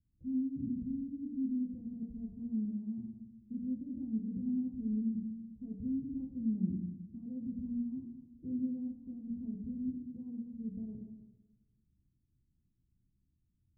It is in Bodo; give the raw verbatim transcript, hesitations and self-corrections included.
बिथांनि बिथांनि गिबि गाहाय फाव खालामनाया जिगुजौ दाइनजिद' मायथाइनि सावथुन शकुनमोन आरो बिथाङा अलिभार स्टन सावथुन वाल स्ट्रीटआव